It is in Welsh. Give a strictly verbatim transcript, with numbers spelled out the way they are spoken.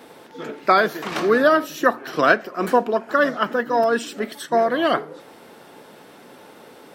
Daeth fwyaf siocled yn boblogaidd adeg oes Victoria.